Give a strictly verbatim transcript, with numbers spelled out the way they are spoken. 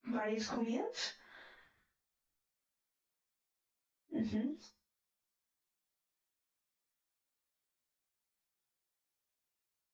varias comidas. Uh-huh.